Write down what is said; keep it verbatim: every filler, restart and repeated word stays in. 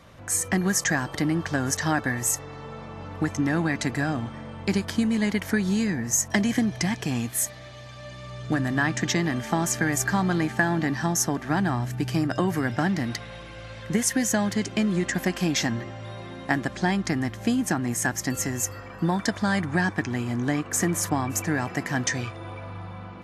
and was trapped in enclosed harbors. With nowhere to go, it accumulated for years and even decades. When the nitrogen and phosphorus commonly found in household runoff became overabundant, this resulted in eutrophication, and the plankton that feeds on these substances multiplied rapidly in lakes and swamps throughout the country.